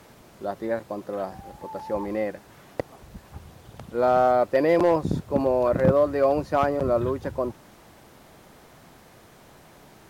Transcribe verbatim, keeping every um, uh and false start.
las tierras contra la explotación minera. La, tenemos como alrededor de once años la lucha contra